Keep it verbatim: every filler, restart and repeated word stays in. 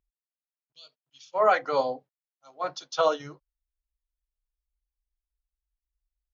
But before I go, I want to tell you